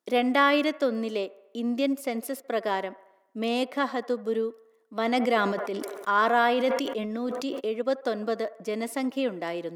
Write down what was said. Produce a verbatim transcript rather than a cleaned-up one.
രണ്ടായിരത്തൊന്നിലെ Indian census പ്രകാരം മേഘഹതുബുരു വനഗ്രാമത്തിൽ ആറായിരത്തി എണ്ണൂറ്റി എഴുപത്തൊൻപത് ജനസംഖ്യയുണ്ടായിരുന്നു.